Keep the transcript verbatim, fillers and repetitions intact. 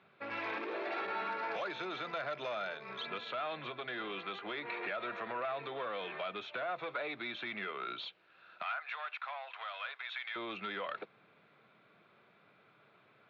Voices in the headlines, the sounds of the news this week, gathered from around the world by the staff of A B C News. I'm George Caldwell, A B C News, New York.